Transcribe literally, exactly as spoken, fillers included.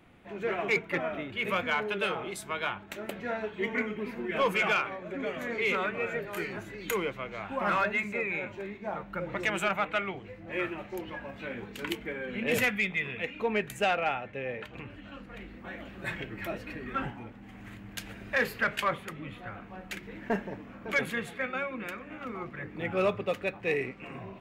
E che chi fa carta? Tu, chi si fa carta? Il primo tu scusi. Tu fai carta? Tu gli fai carta? No, niente. Perché mi sono fatto a lui? È una cosa pazzesca. In chi si è vinto? È come Zarate. E sta a posto qui sta. Penso che stiamo una, uno non lo prego. Nico, dopo tocca a te.